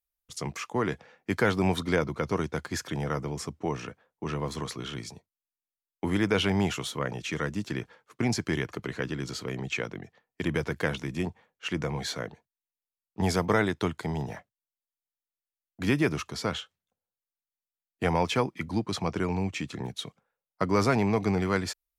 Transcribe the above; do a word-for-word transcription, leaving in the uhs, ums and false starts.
в школе и каждому взгляду, который так искренне радовался позже, уже во взрослой жизни. Увели даже Мишу с Ваней, чьи родители в принципе редко приходили за своими чадами, и ребята каждый день шли домой сами. Не забрали только меня. «Где дедушка, Саш?» Я молчал и глупо смотрел на учительницу, а глаза немного наливались